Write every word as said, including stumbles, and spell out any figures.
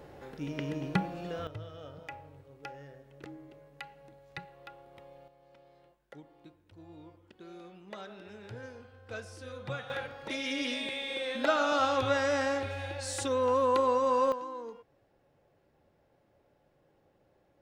कुट कुट मन कसवटी लावे सो